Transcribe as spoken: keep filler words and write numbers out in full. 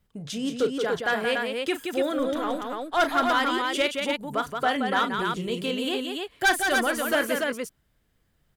جی تو چاہتا ہے کہ فون اٹھاؤں اور ہماری چیک بک وقت پر نہ بھیجنے کے لیے کسٹمر سروس